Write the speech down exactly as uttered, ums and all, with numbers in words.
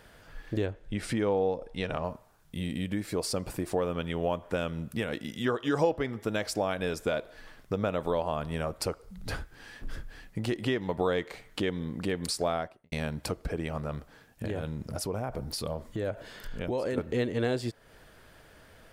Yeah. You feel, you know, you, you do feel sympathy for them, and you want them, you know, you're, you're hoping that the next line is that the men of Rohan, you know, took, gave them a break, gave them, gave them slack, and took pity on them. And yeah. that's what happened. So, yeah. yeah well, and, and, and as you,